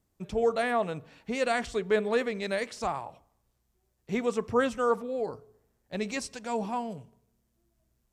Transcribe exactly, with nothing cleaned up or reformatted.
tore down, and he had actually been living in exile. He was a prisoner of war, and he gets to go home.